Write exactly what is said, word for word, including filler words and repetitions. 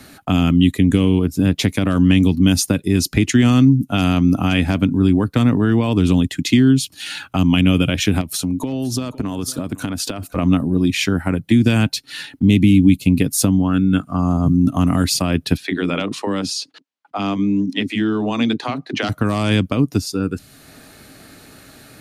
Um, you can go uh, check out our mangled mess that is Patreon. Um, I haven't really worked on it very well. There's only two tiers. Um, I know that I should have some goals up and all this other kind of stuff, but I'm not really sure how to do that. Maybe we can get someone um, on our side to figure that out for us. Um, if you're wanting to talk to Jack or I about this, uh, this